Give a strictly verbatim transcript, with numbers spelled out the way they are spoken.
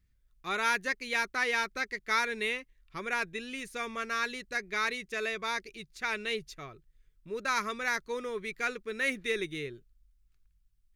अराजक यातायातक कारणेँ हमरा दिल्लीसँ मनाली तक गाड़ी चलयबाक इच्छा नहि छल, मुदा हमरा कोनो विकल्प नहि देल गेल।